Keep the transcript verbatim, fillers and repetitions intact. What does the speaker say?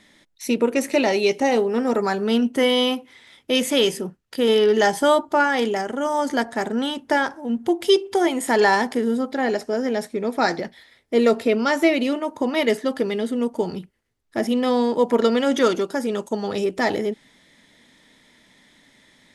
Sí, porque es que la dieta de uno normalmente es eso, que la sopa, el arroz, la carnita, un poquito de ensalada, que eso es otra de las cosas en las que uno falla. En lo que más debería uno comer es lo que menos uno come. Casi no, o por lo menos yo, yo casi no como vegetales.